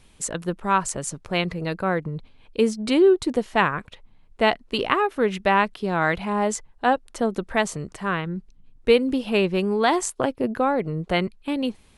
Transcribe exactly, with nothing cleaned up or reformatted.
of the process of planting a garden is due to the fact that the average backyard has, up till the present time, been behaving less like a garden than anything